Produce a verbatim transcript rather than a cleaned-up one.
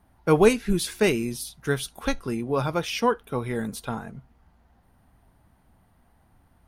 A wave whose phase drifts quickly will have a short coherence time.